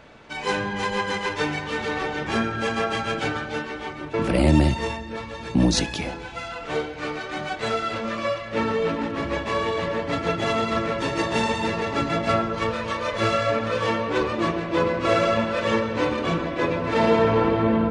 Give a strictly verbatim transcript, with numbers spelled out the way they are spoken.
Vreme muzike.